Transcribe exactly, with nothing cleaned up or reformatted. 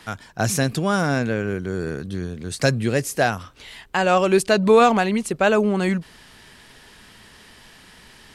À Saint-Ouen, le, le, le, le stade du Red Star. Alors, le stade Bohorn, à la limite, c'est pas là où on a eu le